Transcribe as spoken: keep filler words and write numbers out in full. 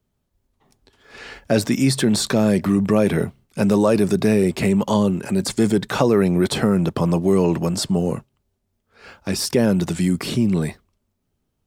As the eastern sky grew brighter, and the light of the day came on and its vivid coloring returned upon the world once more, I scanned the view keenly.